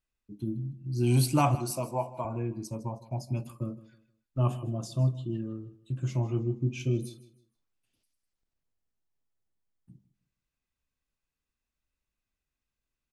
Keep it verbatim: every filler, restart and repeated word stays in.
de- c'est juste l'art de savoir parler, de savoir transmettre euh, l'information qui, euh, qui peut changer beaucoup de choses.